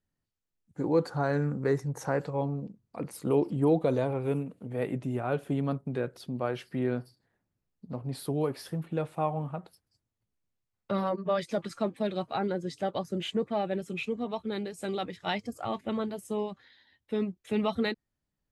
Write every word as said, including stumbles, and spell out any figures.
beurteilen, welchen Zeitraum als Lo- Yoga-Lehrerin wäre ideal für jemanden, der zum Beispiel noch nicht so extrem viel Erfahrung hat? Ähm, boah, ich glaube, das kommt voll drauf an. Also ich glaube auch so ein Schnupper, wenn es so ein Schnupperwochenende ist, dann glaube ich, reicht das auch, wenn man das so für, ein- für ein Wochenende.